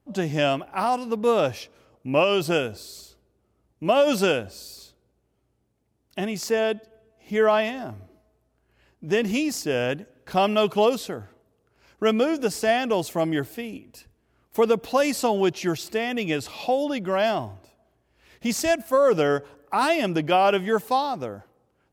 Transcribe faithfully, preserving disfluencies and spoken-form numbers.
to him out of the bush, "Moses, Moses." And he said, "Here I am." Then he said, "Come no closer. Remove the sandals from your feet, for the place on which you're standing is holy ground." He said further, "I am the God of your father,